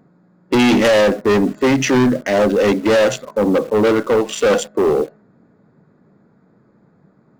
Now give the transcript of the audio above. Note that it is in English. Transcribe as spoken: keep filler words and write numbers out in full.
He has been featured as a guest on the Political Cesspool.